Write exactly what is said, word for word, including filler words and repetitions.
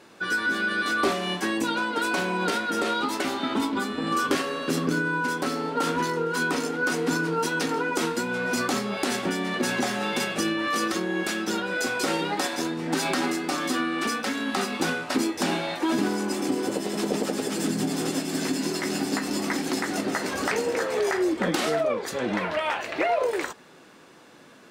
Thank you very much. Thank you.